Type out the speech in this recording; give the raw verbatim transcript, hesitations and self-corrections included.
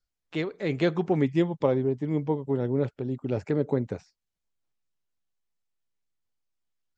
¿Qué, en qué ocupo mi tiempo para divertirme un poco con algunas películas? ¿Qué me cuentas?